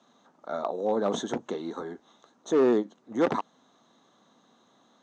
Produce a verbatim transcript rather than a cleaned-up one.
呃、我有少少忌佢，即係如果拍